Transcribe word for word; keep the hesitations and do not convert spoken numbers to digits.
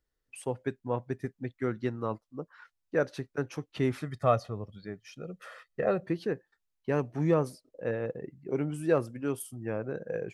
sohbet muhabbet etmek gölgenin altında gerçekten çok keyifli bir tatil olurdu diye düşünüyorum. Yani peki yani bu yaz e, önümüz yaz biliyorsun yani. E,